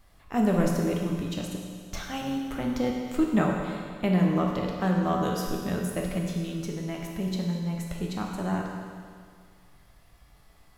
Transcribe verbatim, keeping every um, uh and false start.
And the rest of it would be just a tiny printed footnote. And I loved it. I love those footnotes that continue into the next page and the next page after that.